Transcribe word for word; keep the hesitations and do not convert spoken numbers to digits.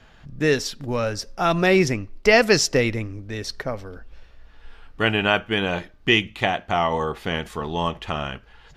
This was amazing. Devastating, this cover. Brendan, I've been a big Cat Power fan for a long time.